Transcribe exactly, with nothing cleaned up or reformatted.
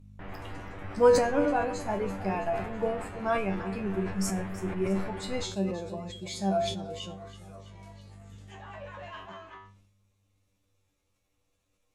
ماجرا رو براش تعریف کردم. اون گفت مریم اگه میدونی پسر خوبیه خب چه اشکالی داره باهاش بیشتر آشنا بشو.